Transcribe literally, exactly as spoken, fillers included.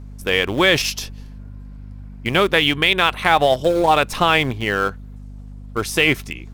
as they had wished. You note that you may not have a whole lot of time here for safety.